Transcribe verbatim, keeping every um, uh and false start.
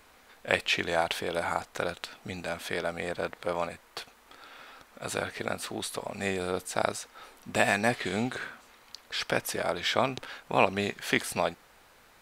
egy csiliárdféle hátteret mindenféle méretben van itt ezerkilencszázhúsztól négyezer-ötszáz, de nekünk speciálisan valami fix nagy